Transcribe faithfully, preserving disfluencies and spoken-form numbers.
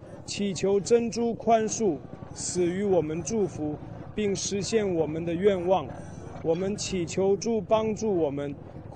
祈求珍珠宽恕，死于我们祝福，并实现我们的愿望。我们祈求主帮助我们。